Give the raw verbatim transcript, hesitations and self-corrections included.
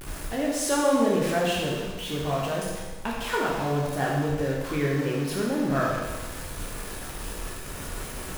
I have so many freshmen, she apologized. I cannot all of them with the queer names remember.